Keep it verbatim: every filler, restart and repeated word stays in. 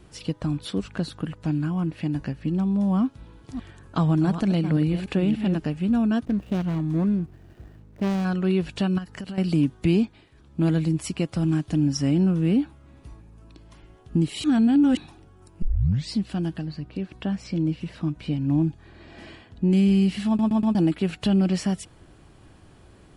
tsika tantsoroka sikolompanao any fianakaviana moa ao anatin'ilay lohevitra hoe fianakaviana ao anatin'ny fiarahamonina ka lohevitra anankiray lehibe no alalintsika tao anatin'izay no hoe ny fianana sy ny fanakalazan-kevitra sy ny fifampianoana ny fifampianoana-kevitra no resatsika